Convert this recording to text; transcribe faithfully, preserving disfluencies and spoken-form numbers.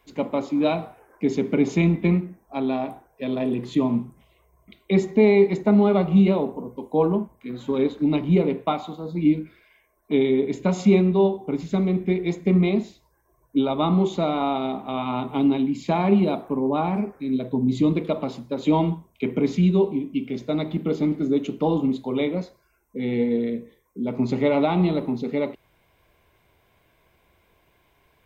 discapacidad que se presenten a la, a la elección. Este, esta nueva guía o protocolo, que eso es una guía de pasos a seguir, eh, está siendo precisamente este mes, la vamos a, a analizar y a aprobar en la comisión de capacitación que presido y, y que están aquí presentes, de hecho, todos mis colegas, eh, la consejera Dania, la consejera